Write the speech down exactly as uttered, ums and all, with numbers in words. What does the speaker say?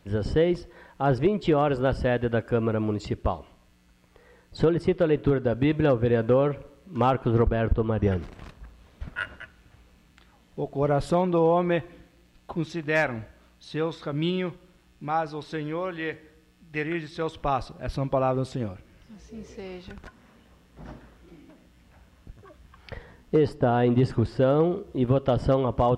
dezesseis, às vinte horas, na sede da Câmara Municipal. Solicito a leitura da Bíblia ao vereador Marcos Roberto Mariano. O coração do homem consideram seus caminhos, mas o Senhor lhe dirige seus passos. Essa é uma palavra do Senhor. Assim seja. Está em discussão e votação a pauta